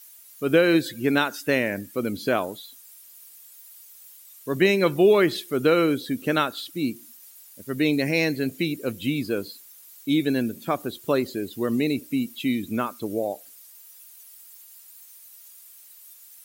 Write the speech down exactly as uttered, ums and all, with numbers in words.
for those who cannot stand for themselves, for being a voice for those who cannot speak, and for being the hands and feet of Jesus, even in the toughest places where many feet choose not to walk.